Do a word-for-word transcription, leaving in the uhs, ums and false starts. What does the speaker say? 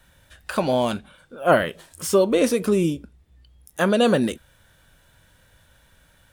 Come on. All right. So basically, Eminem and Nick.